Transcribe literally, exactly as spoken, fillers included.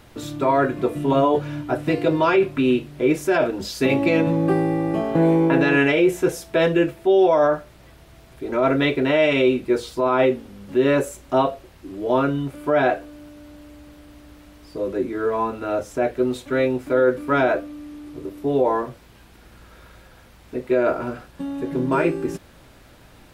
started the flow. I think it might be A seven sinking, and then an A suspended four. If you know how to make an A, just slide this up one fret so that you're on the second string, third fret of the four. I think, uh, I think it might be.